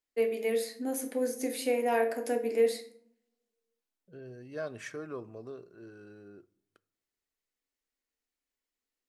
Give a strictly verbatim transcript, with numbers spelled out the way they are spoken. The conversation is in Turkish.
verebilir? Nasıl pozitif şeyler katabilir? Ee, yani şöyle olmalı.